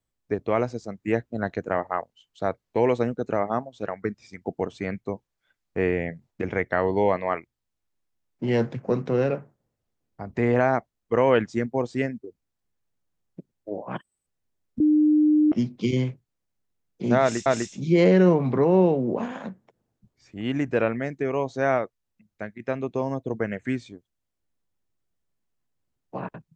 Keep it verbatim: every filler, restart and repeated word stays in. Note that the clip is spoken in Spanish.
de todas las cesantías en las que trabajamos. O sea, todos los años que trabajamos será un veinticinco por ciento eh, del recaudo anual. ¿Y antes cuánto era? Antes era, bro, el cien por ciento. What? ¿Y qué O sea, li- hicieron, bro? What? sí, literalmente, bro, o sea, están quitando todos nuestros beneficios. What?